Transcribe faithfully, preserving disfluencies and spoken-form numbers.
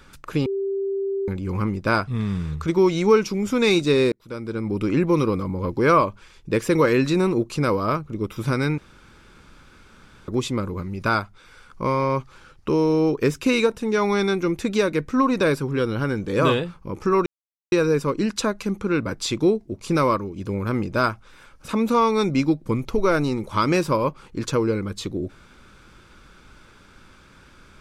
크림 이용합니다. 음. 그리고 이월 중순에 이제 구단들은 모두 일본으로 넘어가고요. 넥센과 엘지는 오키나와, 그리고 두산은 가고시마로 갑니다. 어, 또 에스케이 같은 경우에는 좀 특이하게 플로리다에서 훈련을 하는데요. 네. 어, 플로리다에서 일 차 캠프를 마치고 오키나와로 이동을 합니다. 삼성은 미국 본토가 아닌 괌에서 일 차 훈련을 마치고